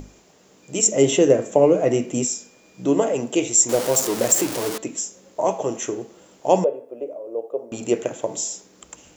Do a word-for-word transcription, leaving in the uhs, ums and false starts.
This ensures that foreign entities do not engage in Singapore's domestic politics or control or manipulate our local media platforms.